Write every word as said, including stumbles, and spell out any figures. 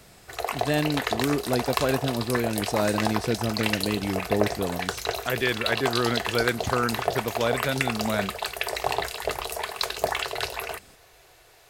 then like the flight attendant was really on your side, and then you said something that made you both villains. I did. I did ruin it because I then turned to the flight attendant and went,